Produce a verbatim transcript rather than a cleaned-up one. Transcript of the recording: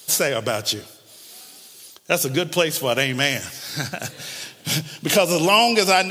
say about you. That's a good place for it, amen. Because as long as I,